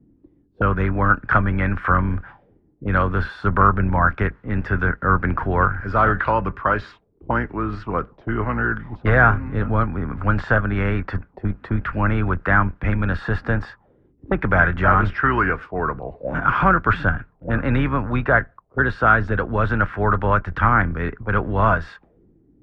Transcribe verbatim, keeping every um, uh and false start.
So they weren't coming in from, you know, the suburban market into the urban core. As I recall, the price point was what, two hundred? Yeah, it went one seventy-eight to two twenty with down payment assistance. Think about it, John. That was truly affordable. one hundred percent. And and even we got criticized that it wasn't affordable at the time, but but it was.